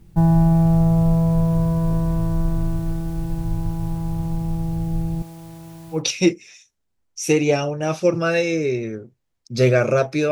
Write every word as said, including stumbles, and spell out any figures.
Como que sería una forma de llegar rápido